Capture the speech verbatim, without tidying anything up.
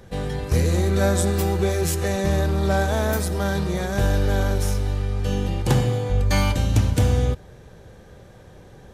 De las nubes en las mañanas